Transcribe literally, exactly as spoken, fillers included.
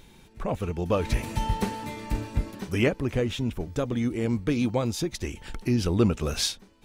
Profitable boating. The applications for W M B one sixty is limitless.